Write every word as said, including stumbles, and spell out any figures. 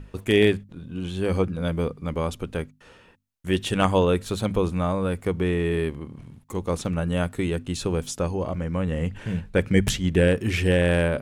holky, že hodně, nebo, nebo aspoň tak většina holek, co jsem poznal, jakoby koukal jsem na nějaký, jaký jsou ve vztahu a mimo něj, hmm. tak mi přijde, že